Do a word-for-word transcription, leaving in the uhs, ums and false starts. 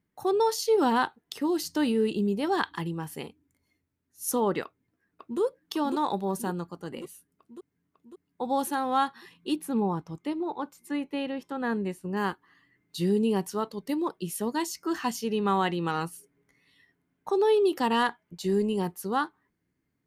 この詩は教師という意味ではありません。僧侶、仏教のお坊さんのことです。お坊さんはいつもはとても落ち着いている人なんですが、じゅうにがつはとても忙しく走り回ります。この意味からじゅうにがつは